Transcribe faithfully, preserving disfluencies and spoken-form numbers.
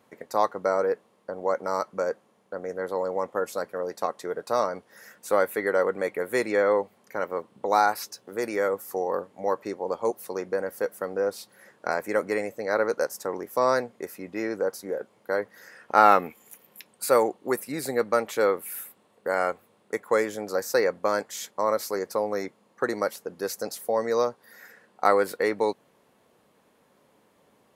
we can talk about it and whatnot, but I mean, there's only one person I can really talk to at a time, so I figured I would make a video, kind of a blast video for more people to hopefully benefit from this. Uh, if you don't get anything out of it, that's totally fine. If you do, that's good, okay? Um, so with using a bunch of uh, equations, I say a bunch, honestly, it's only pretty much the distance formula. I was able